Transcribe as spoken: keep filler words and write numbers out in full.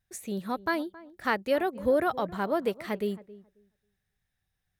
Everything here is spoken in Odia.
ସିଂହ ପାଇଁ ଖାଦ୍ୟର ଘୋର ଅଭାବ ଦେଖାଦେଇ